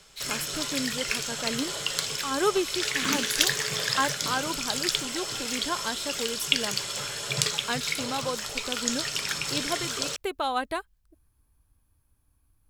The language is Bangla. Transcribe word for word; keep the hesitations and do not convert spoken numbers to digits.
স্বাস্থ্যকেন্দ্রে থাকাকালীন আরও বেশি সাহায্য আর আরও ভালো সুযোগ সুবিধা আশা করেছিলাম, আর সীমাবদ্ধতাগুলো এভাবে দেখতে পাওয়াটা